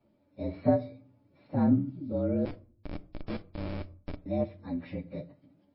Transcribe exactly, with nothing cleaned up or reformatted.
As such, some borrowed less untreated.